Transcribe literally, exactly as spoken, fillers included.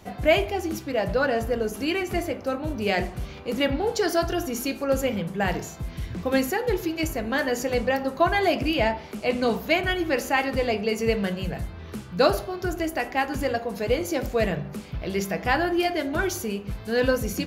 prédicas inspiradoras de los líderes del sector mundial, entre muchos otros discípulos ejemplares. Comenzando el fin de semana celebrando con alegría el noveno aniversario de la Iglesia de Manila. Dos puntos destacados de la conferencia fueron el destacado Día de Mercy, donde los discípulos